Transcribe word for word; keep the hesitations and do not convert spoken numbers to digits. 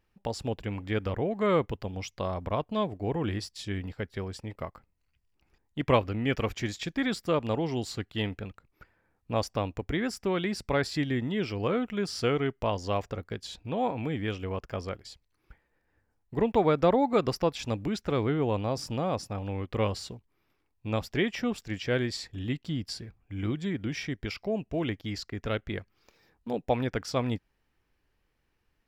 Посмотрим, где дорога, потому что обратно в гору лезть не хотелось никак. И правда, метров через четыреста обнаружился кемпинг. Нас там поприветствовали и спросили, не желают ли сэры позавтракать, но мы вежливо отказались. Грунтовая дорога достаточно быстро вывела нас на основную трассу. Навстречу встречались ликийцы, люди, идущие пешком по ликийской тропе. Ну, по мне так сомнительно.